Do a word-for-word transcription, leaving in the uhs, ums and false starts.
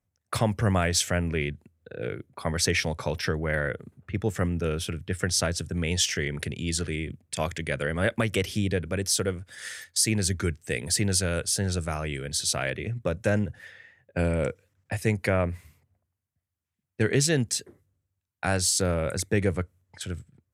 compromise-friendly uh, conversational culture where people from the sort of different sides of the mainstream can easily talk together. It might, might get heated, but it's sort of seen as a good thing, seen as a seen as a value in society. But then uh, I think um, there isn't as uh, as big of a sort of